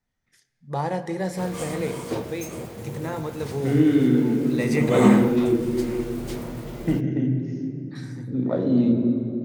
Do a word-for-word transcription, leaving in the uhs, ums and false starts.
बारह तेरह साल पहले भाई, कितना मतलब वो हम्म लेजेंड भाई बन गया। वही। भाई